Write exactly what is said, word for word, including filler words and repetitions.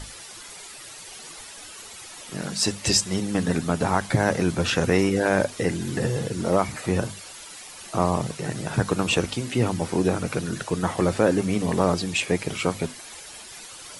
يعني ست سنين من المدعكة البشرية اللي اللي راح فيها. اه يعني احنا كنا مشاركين فيها، المفروض احنا كان كنا حلفاء لمين، والله العظيم مش فاكر، مش واخد.